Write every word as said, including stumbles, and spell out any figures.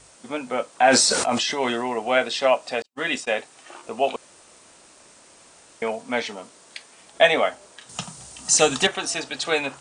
But as I'm sure you're all aware, the Sharp test really said that what was your measurement. Anyway, so the differences between the